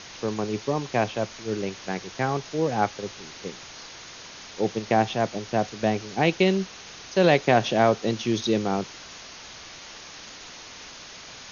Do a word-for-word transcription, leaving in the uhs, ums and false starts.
transfer money from Cash App to your linked bank account for Afterpay payments. Open Cash App and tap the banking icon, select Cash Out, and choose the amount